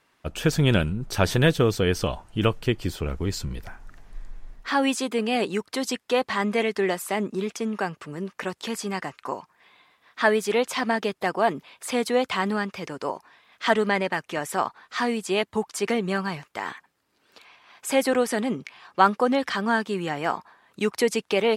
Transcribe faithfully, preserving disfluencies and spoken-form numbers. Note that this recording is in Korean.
최승희는 자신의 저서에서 이렇게 기술하고 있습니다. 하위지 등의 육조직계 반대를 둘러싼 일진광풍은 그렇게 지나갔고 하위지를 참하겠다고 한 세조의 단호한 태도도 하루 만에 바뀌어서 하위지의 복직을 명하였다. 세조로서는 왕권을 강화하기 위하여 육조직계를